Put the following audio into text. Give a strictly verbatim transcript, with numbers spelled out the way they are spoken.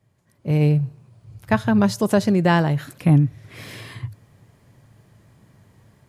ככה מה שאת רוצה שנדע עלייך. כן.